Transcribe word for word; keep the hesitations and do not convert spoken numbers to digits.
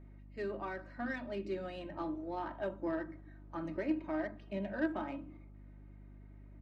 who are currently doing a lot of work on the Great Park in Irvine.